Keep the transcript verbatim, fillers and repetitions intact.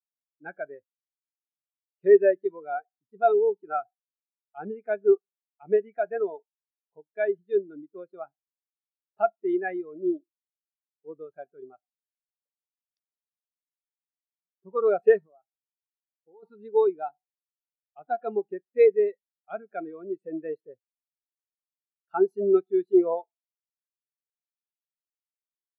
中で、経済規模が一番大きなアメリカで、アメリカでの国会批准の見通しは立っていないように報道されております。ところが政府は、大筋合意があたかも決定であるかのように宣伝して、関心の中心を